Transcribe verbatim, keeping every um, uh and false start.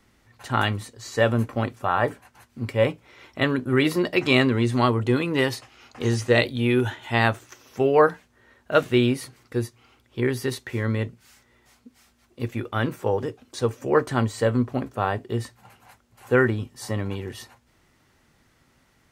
times seven point five, okay? And the reason, again, the reason why we're doing this is that you have four of these, because here's this pyramid if you unfold it. So four times seven point five is thirty centimeters.